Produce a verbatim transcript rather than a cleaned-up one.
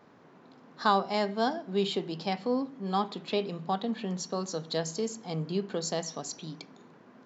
However, we should be careful not to trade important principles of justice and due process for speed.